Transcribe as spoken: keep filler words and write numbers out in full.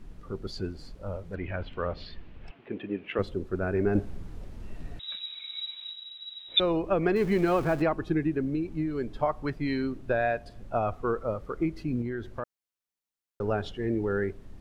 purposes uh, that he has for us. Continue to trust him for that. Amen. So uh, many of you know I've had the opportunity to meet you and talk with you that uh, for uh, for eighteen years prior to last January,